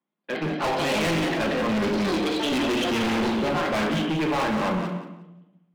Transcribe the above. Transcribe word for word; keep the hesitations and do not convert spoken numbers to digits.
Es ist auch mehr Ehrlichkeit vonnöten, schließlich stehen wir uns zwei wichtige Wahlen an.